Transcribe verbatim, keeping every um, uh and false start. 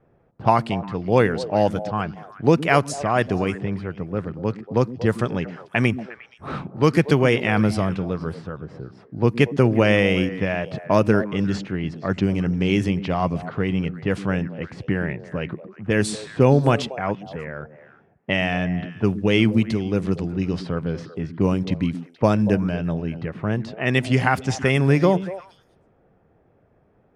talking to lawyers all the time. Look outside the way things are delivered. Look look differently. I mean, look at the way Amazon delivers services. Look at the way that other industries are doing an amazing job of creating a different experience. Like, there's so much out there, and the way we deliver the legal service is going to be fundamentally different. And if you have to stay in legal,